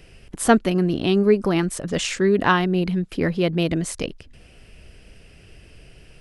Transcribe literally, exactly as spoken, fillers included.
Something in the angry glance of the shrewd eye made him fear he had made a mistake.